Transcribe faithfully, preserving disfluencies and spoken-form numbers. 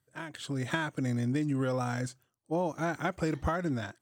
actually happening. And then you realize, well, I, I played a part in that.